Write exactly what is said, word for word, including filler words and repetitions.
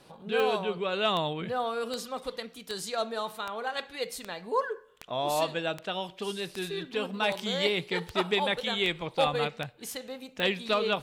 De, non. de quoi, non, oui. Non, heureusement qu'on t'es un petit osia, mais enfin, on aurait pu être sur ma goule. Oh, mais là, t'as retourné te, te remaquiller, que t'es bien oh, maquillé pourtant, oh, matin. Il s'est bien vite t'as maquillé. T'as eu le temps de